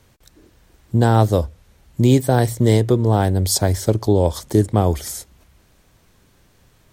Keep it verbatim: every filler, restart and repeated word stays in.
Naddo, ni ddaeth neb ymlaen am saith o'r gloch dydd Mawrth.